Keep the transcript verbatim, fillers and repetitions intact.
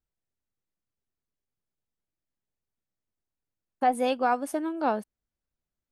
Fazer igual você não gosta.